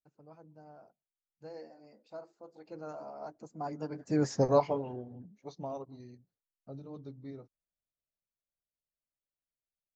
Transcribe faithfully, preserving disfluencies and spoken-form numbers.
فالواحد ده ده يعني مش عارف فترة كده قعدت أسمع أجنبي كتير الصراحة ومش بسمع عربي. هذه لمدة كبيرة.